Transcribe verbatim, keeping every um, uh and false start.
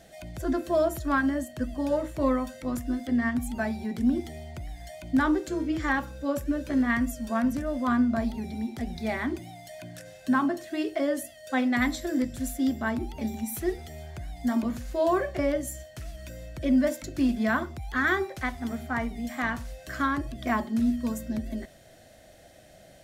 So the first one is the Core four of Personal Finance by Udemy. Number two, we have Personal Finance one oh one by Udemy again. Number three is Financial Literacy by Ellison. Number four is Investopedia, and at number five we have Khan Academy Personal Finance.